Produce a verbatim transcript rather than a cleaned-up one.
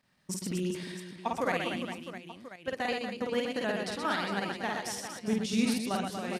to be operating, but they believe that over time, like, that reduced blood flow